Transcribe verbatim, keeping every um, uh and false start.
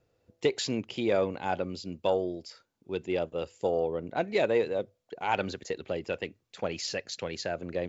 Dixon, Keown, Adams, and Bold with the other four, and and yeah, they uh, Adams in particular played I think twenty-six, twenty-seven games.